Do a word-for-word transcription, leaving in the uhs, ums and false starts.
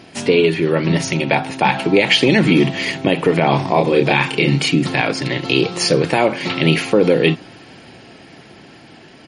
Day as we were reminiscing about the fact that we actually interviewed Mike Gravel all the way back in two thousand eight. So without any further ado,